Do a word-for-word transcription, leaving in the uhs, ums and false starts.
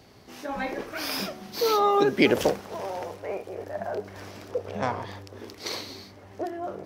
Oh, it's beautiful. Oh, thank you, Dad. Yeah.